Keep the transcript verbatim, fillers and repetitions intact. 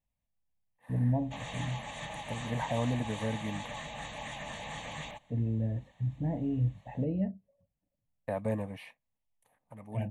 بالمنطق يعني. طب ايه الحيوان اللي بيغير جلده؟ ال- كان اسمها ايه؟ السحلية. تعبان يا باشا. انا بقول